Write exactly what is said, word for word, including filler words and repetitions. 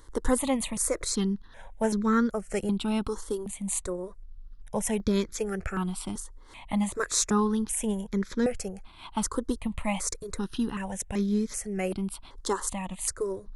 The president's reception was one of the enjoyable things in store, also dancing on Parnassus, and as much strolling, singing and flirting as could be compressed into a few hours by youths and maidens just out of school.